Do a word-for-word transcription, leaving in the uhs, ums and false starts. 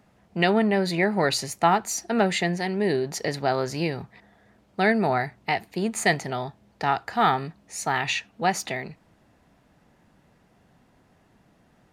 No one knows your horse's thoughts, emotions, and moods as well as you. Learn more at feed sentinel dot com slash western.